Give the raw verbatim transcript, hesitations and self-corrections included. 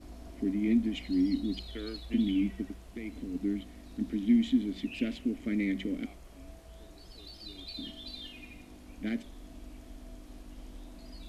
for the industry, which serves the needs of the stakeholders and produces a successful financial outcome. That's